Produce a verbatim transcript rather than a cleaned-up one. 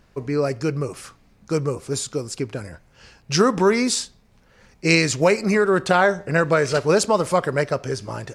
would be like, good move. Good move. This is good. Let's keep it down here. Drew Brees is waiting here to retire, and everybody's like, well, this motherfucker make up his mind.